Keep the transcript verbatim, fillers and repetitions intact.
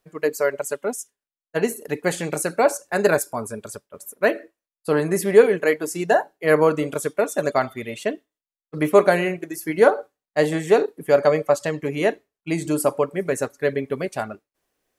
two types of interceptors, that is request interceptors and the response interceptors, right? So in this video, we'll try to see the about the interceptors and the configuration. So before continuing to this video, as usual, if you are coming first time to here, please do support me by subscribing to my channel.